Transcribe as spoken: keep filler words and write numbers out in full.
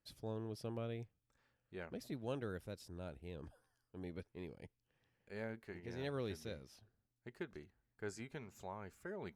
flown with somebody. Yeah. Makes me wonder if that's not him. I mean, but anyway. Yeah, it could. Because yeah, he never really says. Be. It could be. Because you can fly fairly